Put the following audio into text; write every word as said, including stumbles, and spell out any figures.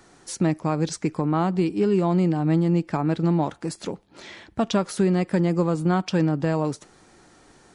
sme klavirski komadi ili oni namenjeni kamernom orkestru. Pa čak su i neka njegova značajna dela